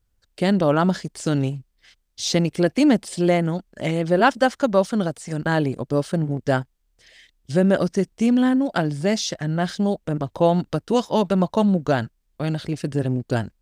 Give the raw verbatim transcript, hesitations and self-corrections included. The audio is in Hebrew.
כן, בעולם החיצוני, שנקלטים אצלנו, ולאו דווקא באופן רציונלי או באופן מודע, ומאותתים לנו על זה שאנחנו במקום בטוח או במקום מוגן, או נחליף את זה למוגן.